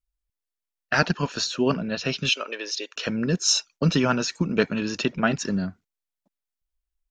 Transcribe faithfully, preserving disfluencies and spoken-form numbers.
Er hatte Professuren an der Technischen Universität Chemnitz und der Johannes Gutenberg Universität Mainz inne.